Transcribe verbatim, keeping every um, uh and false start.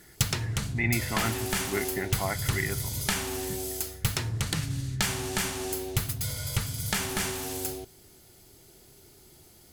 Many scientists work their entire careers on this.